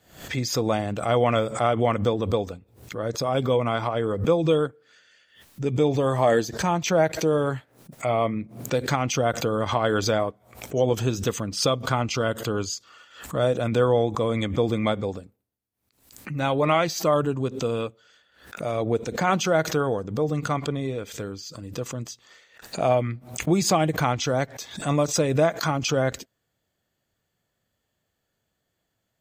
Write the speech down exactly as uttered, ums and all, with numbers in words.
piece of land. I want to I want to build a building, right? So I go and I hire a builder. The builder hires a contractor. Um, the contractor hires out all of his different subcontractors, right? And they're all going and building my building. Now, when I started with the uh, with the contractor or the building company, if there's any difference, um, we signed a contract, and let's say that contract